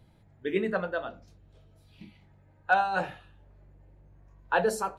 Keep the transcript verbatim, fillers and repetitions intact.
Begini teman-teman, uh, ada satu